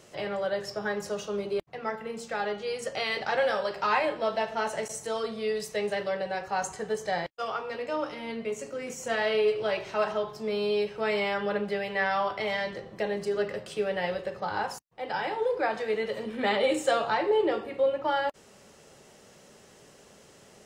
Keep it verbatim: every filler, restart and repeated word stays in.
analytics behind social media and marketing strategies. And I don't know, like I love that class. I still use things I learned in that class to this day. So I'm gonna go in, basically say like how it helped me, who I am, what I'm doing now, and gonna do like a Q and A with the class. And I only graduated in May, so I may know people in the class.